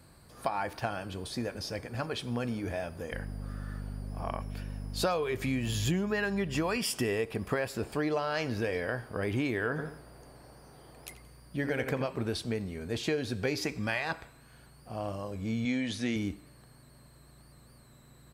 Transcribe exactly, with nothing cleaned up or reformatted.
five times. We'll see that in a second. How much money you have there. Uh, so if you zoom in on your joystick and press the three lines there, right here, you're going to come up with this menu. And this shows the basic map. Uh, you use the